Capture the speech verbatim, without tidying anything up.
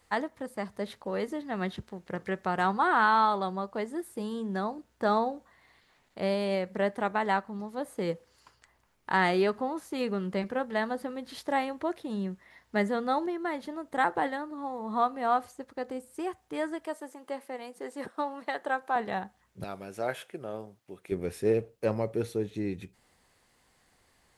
trabalho para certas coisas, né? Mas, tipo, para preparar uma aula, uma coisa assim, não tão é, para trabalhar como você. Aí eu consigo, não tem problema se eu me distrair um pouquinho. Mas eu não me imagino trabalhando no home office porque eu tenho certeza que essas interferências iam me atrapalhar. Não, mas acho que não, porque você é uma pessoa de, de